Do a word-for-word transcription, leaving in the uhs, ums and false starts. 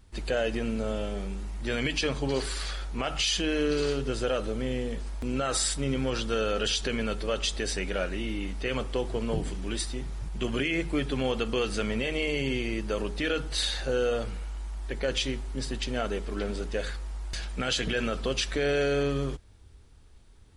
Така един а, динамичен, хубав матч да зарадваме. Нас ние не може да разчитаме на това, че те са играли. И те имат толкова много футболисти добри, които могат да бъдат заменени и да ротират. А, така че мисля, че няма да е проблем за тях. Наша гледна точка